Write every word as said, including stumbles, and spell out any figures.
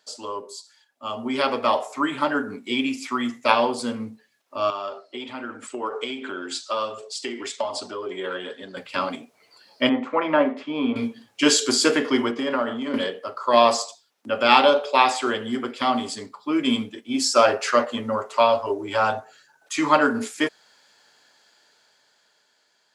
slopes. Um, we have about three hundred eighty-three thousand eight hundred four acres of state responsibility area in the county. And in twenty nineteen, just specifically within our unit across Nevada, Placer, and Yuba counties, including the East Side, Truckee, and North Tahoe, we had two hundred fifty